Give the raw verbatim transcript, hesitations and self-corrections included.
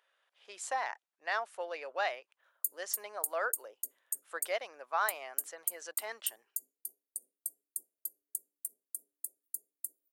He sat, now fully awake, listening alertly, forgetting the viands in his attention.